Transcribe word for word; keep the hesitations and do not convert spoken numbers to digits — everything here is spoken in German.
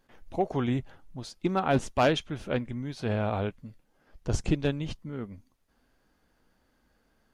Brokkoli muss immer als Beispiel für ein Gemüse herhalten, das Kinder nicht mögen.